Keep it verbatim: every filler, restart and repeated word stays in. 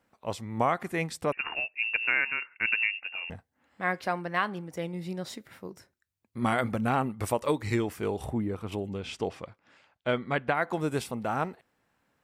als marketingstrategie. Maar ik zou een banaan niet meteen nu zien als superfood. Maar een banaan bevat ook heel veel goede, gezonde stoffen. Um, maar daar komt het dus vandaan.